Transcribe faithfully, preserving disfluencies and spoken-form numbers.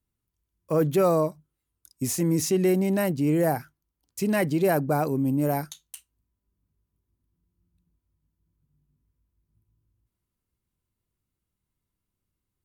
Ọjọ́ ìsinmisílé ní Nàìjíríà tí Nàìjíríà gba òmìnira.